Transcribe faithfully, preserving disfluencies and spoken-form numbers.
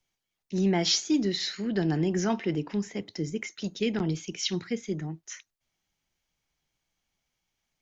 L'image ci-dessous donne un exemple des concepts expliqués dans les sections précédentes.